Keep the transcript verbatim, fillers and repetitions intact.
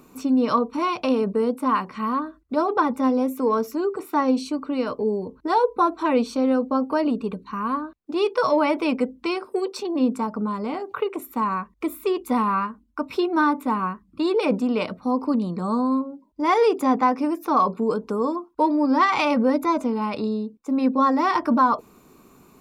ทีนี้โอเพเอเบจ่าค่ะเดี๋ยวบาจาเลสัวสุกใส่ชุกเรียอูแล้วพอพาริเชโรปากวลีติดพาดีตัวเอาไว้เด็กเตะคู่ชินีจากมาเลคริกษากษีจาก็พี่มาจ่าดีเล่ดีเล่พ่อคู่นี้เนาะและลิจ่าตาคิดสอบบูอตัวปมูละเอเบจ่าจะไงจะมีบัวและอักบ่าว